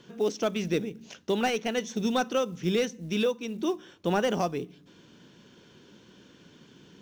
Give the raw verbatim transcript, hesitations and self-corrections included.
Post office দেবে। তোমরা এখানে শুধুমাত্র ভিলেজ দিলেও কিন্তু তোমাদের হবে।